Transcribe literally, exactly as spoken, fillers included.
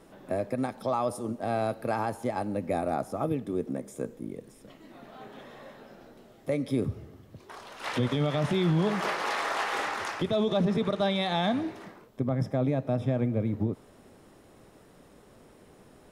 uh, kena klaus uh, kerahasiaan negara. So I will do it next thirty years. Thank you. Baik, terima kasih Ibu. Kita buka sesi pertanyaan. Terima kasih sekali atas sharing dari Ibu.